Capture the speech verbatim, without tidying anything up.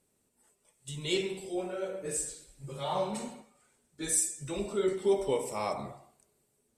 Die Nebenkrone ist braun bis dunkel purpurfarben.